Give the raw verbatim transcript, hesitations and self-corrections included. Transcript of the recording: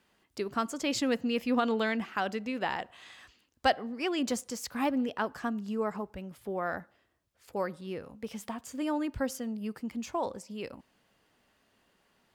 Do a consultation with me if you want to learn how to do that. But really just describing the outcome you are hoping for for you, because that's the only person you can control is you.